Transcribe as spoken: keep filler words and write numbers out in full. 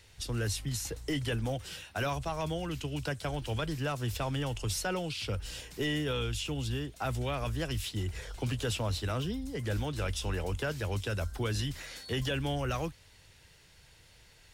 de la Suisse également. Alors apparemment l'autoroute A quarante en vallée de l'Arve est fermée entre Salanches et euh, Sionzier, à voir, à vérifier. Complications à Sillingy, également direction les Rocades, les Rocades à Poisy, également la Rocade